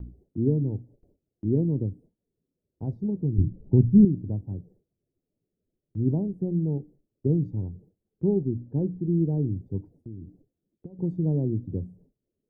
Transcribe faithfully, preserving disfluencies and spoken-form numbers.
上野、上野です。足元にご注意ください。にばん線の電車は東武スカイツリーライン直通北越谷行きです。